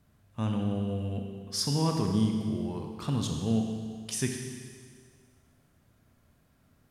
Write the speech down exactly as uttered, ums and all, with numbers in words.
あのーその後にこう彼女の奇跡